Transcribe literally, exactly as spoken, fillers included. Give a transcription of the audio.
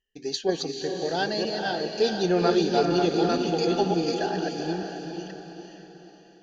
Dei suoi contemporanei, egli non aveva mire politiche o militari.